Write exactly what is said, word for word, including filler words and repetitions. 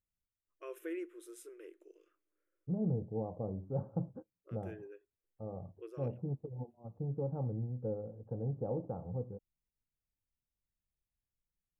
呃，菲利普斯是美国的。那美国啊，不好意思啊。啊，那对对对，呃，我知道。那听说听说他们的可能脚掌或者